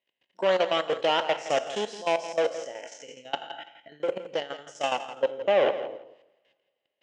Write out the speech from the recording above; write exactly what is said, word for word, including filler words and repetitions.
Going along the dock, I saw two small smokestacks sticking up, and looking down, I saw a little boat.